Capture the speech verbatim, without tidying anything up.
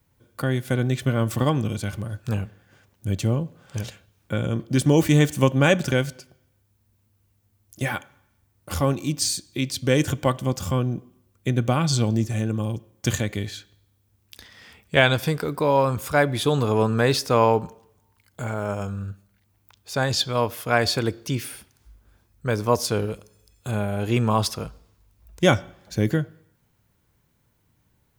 kan je verder niks meer aan veranderen, zeg maar. Ja. Weet je wel? Ja. Um, dus Mofi heeft wat mij betreft... ja, gewoon iets, iets beetgepakt... wat gewoon in de basis al niet helemaal te gek is. Ja, en dat vind ik ook wel een vrij bijzondere... want meestal um, zijn ze wel vrij selectief... met wat ze uh, remasteren. Ja, zeker.